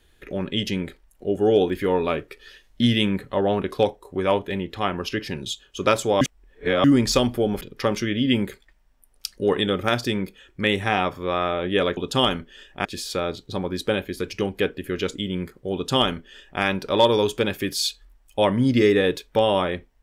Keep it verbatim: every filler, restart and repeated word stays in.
on aging overall if you're like eating around the clock without any time restrictions. So that's why uh, doing some form of time-restricted eating or intermittent fasting may have, uh, yeah, like all the time, and just uh, some of these benefits that you don't get if you're just eating all the time. And a lot of those benefits are mediated by